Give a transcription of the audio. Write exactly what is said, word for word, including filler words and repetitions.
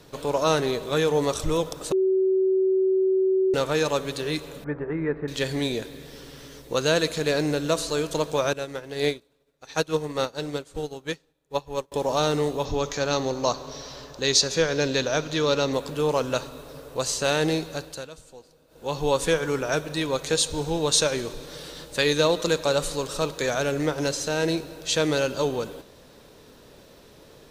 القرآن غير مخلوق غير بدعي بدعية الجهمية، وذلك لأن اللفظ يطلق على معنيين، أحدهما الملفوظ به وهو القرآن وهو كلام الله ليس فعلا للعبد ولا مقدورا له، والثاني التلفظ وهو فعل العبد وكسبه وسعيه، فإذا أطلق لفظ الخلق على المعنى الثاني شمل الأول